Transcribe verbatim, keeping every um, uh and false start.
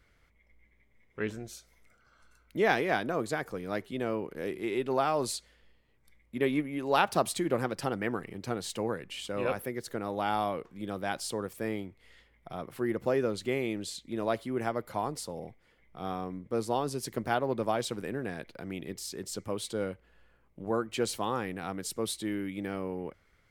reasons. Yeah, yeah, no, exactly. Like, you know, it, it allows, you know, you, you laptops too don't have a ton of memory and a ton of storage. So yep. I think it's going to allow, you know, that sort of thing uh, for you to play those games, you know, like you would have a console. Um, but as long as it's a compatible device over the internet, I mean, it's it's supposed to work just fine. Um, it's supposed to, you know,